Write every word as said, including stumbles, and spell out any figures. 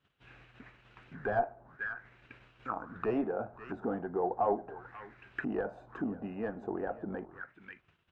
that uh, data is going to go out P S two D in, so we have to make